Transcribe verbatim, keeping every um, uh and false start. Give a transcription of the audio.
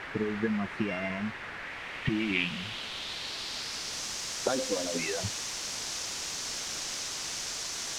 pero es demasiado. Sí. Hay toda la vida.